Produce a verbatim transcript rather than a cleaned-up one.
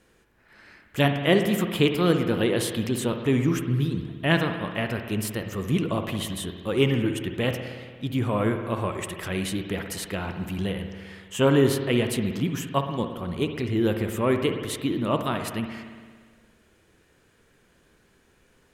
Blandt alle de forkædrede litterære skikkelser blev just min atter og atter genstand for vild ophidselse og endeløs debat i de høje og højeste kredse i Berchtesgaden-villaen, således at jeg til mit livs opmuntrende enkelheder kan føje den beskedne oprejsning,